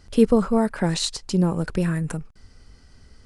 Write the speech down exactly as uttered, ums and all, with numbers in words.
People who are crushed do not look behind them.